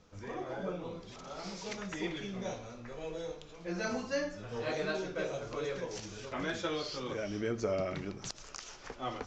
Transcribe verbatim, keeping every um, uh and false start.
איזה עמוד זה? זה הגנה של פסח, הכל יהיה ברור. חמש שלוש שלוש. אני באמצע ההגנה.